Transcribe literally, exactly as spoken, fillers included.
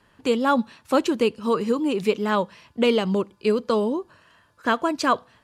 Tiến Long, Phó Chủ tịch Hội hữu nghị Việt Lào, đây là một yếu tố khá quan trọng